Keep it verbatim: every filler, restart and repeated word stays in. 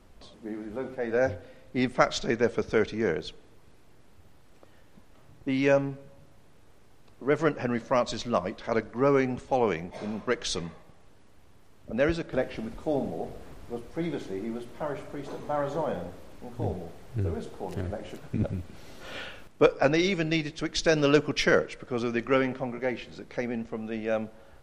He was okay there. He, in fact, stayed there for thirty years. The um, Reverend Henry Francis Lyte had a growing following in Brixham. And there is a connection with Cornwall, because previously he was parish priest at Marazion in Cornwall. Mm. There is a Cornwall connection. But, and they even needed to extend the local church because of the growing congregations that came in from the, um,